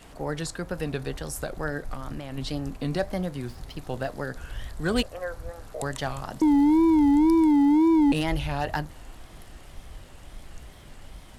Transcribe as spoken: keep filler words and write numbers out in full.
gorgeous group of individuals that were um, managing in-depth interviews with people that were really interviewing for jobs and had a